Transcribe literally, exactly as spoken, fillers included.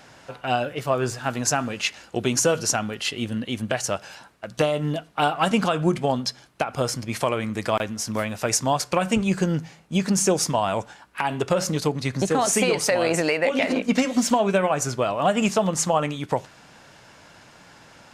Uh, if I was having a sandwich or being served a sandwich, even even better, then uh, I think I would want that person to be following the guidance and wearing a face mask. But I think you can you can still smile, and the person you're talking to can you still can't see, see your it smile. so easily. Well, you can, you? People can smile with their eyes as well, and I think if someone's smiling at you properly.